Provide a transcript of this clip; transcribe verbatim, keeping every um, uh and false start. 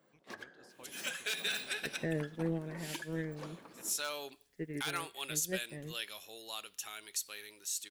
Because we want to have room So, to do I the don't want to spend transition. like a whole lot of time explaining the stupid